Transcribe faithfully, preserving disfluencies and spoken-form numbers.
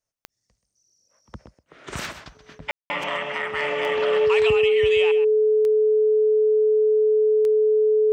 I gotta hear the